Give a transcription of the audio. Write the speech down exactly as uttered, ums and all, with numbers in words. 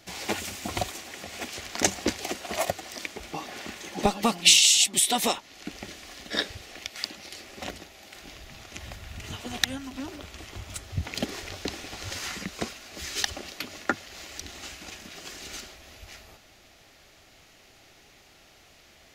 Bak bak şşş Mustafa. Mustafa da uyanma uyanma.